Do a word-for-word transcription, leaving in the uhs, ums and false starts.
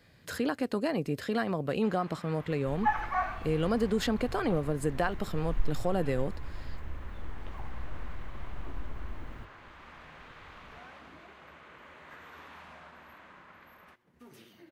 התחילה קטוגנית, היא התחילה עם ארבעים גרם פחמימות ליום, לא מדדו שם קטונים, אבל זה דל פחמימות לכל הדעות.